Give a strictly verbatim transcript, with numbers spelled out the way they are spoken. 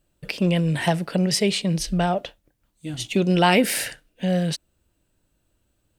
and have conversations about yeah. student life. Uh,